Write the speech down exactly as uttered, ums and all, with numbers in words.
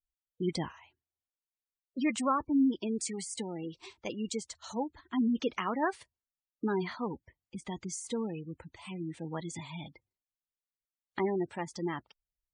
you die. You're dropping me into a story that you just hope I make it out of? My hope is that this story will prepare you for what is ahead. Iona pressed a napkin.